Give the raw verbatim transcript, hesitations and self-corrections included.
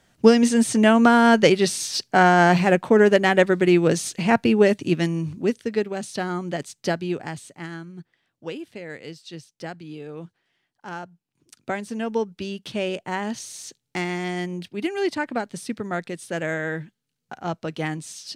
Williams-Sonoma, they just uh, had a quarter that not everybody was happy with, even with the good West Elm. That's W S M. Wayfair is just W. Uh, Barnes and Noble, B K S. And we didn't really talk about the supermarkets that are up against